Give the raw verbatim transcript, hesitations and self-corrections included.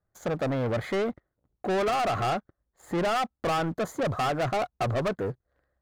सहस्रतमे वर्षे कोलारः सिराप्रान्तस्य भागः अभवत्।